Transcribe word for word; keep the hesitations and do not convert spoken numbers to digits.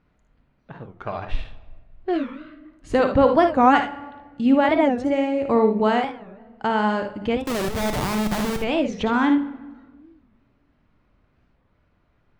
Oh gosh. So, but what got you out of bed today, or what uh, gets you out of bed on other days, John?